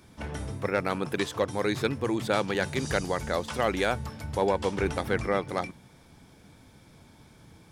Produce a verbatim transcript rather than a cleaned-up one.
Perdana Menteri Scott Morrison berusaha meyakinkan warga Australia bahwa pemerintah federal telah